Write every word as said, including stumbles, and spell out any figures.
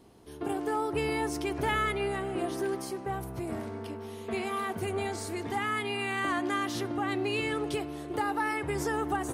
Про долгие скитания я жду тебя в пенке. И это не свидание, а наши поминки. Давай без опасности.